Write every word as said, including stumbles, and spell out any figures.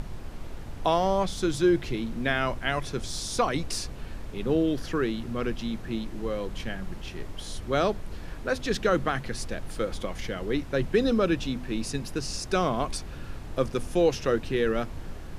Are Suzuki now out of sight in all three MotoGP World Championships? Well, let's just go back a step first off, shall we? They've been in MotoGP since the start of the four-stroke era